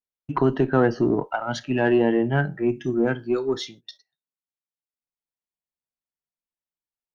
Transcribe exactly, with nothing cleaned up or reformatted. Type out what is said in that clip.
Bikote cabezudo argazkilariarena gehitu behar diogu ezinbestean.